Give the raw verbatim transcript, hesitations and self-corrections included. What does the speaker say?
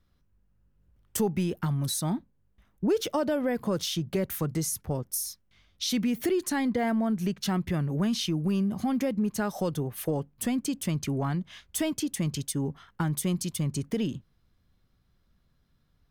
Tobi Amusan? Which other record she get for dis sport? She be three-time Diamond League champion when she win one hundred meter hurdle for twenty twenty-one, twenty twenty-two and twenty twenty-three.